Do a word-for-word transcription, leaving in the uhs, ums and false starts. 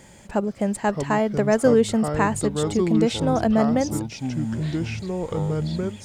Republicans have Republicans tied the resolution's have passage the resolution's to conditional amendments to conditional amendments